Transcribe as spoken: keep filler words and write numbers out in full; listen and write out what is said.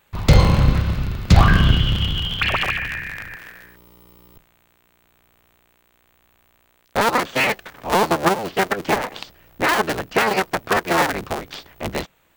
All I said, all the rules have been cast. Now I'm going to tally up the popularity points, and this